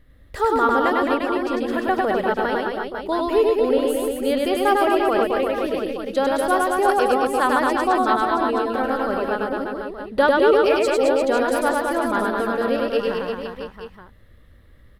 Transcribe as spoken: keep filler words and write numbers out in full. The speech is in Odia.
ମାମଲାଗୁଡ଼ିକୁ ଚିହ୍ନଟ କରିବା ପାଇଁ କୋଭିଡ୍ ଉଣେଇଶ ନିର୍ଦ୍ଦେଶାବଳୀ ପରିପ୍ରେକ୍ଷୀରେ ଜନସ୍ୱାସ୍ଥ୍ୟ ଏବଂ ସାମାଜିକ ମାପ ନିୟନ୍ତ୍ରଣ କରିବାକୁ ଡବ୍ଲ୍ୟୁଏଚ୍ଓ ଜନସ୍ୱାସ୍ଥ୍ୟ ମାନଦଣ୍ଡରେ ଏହା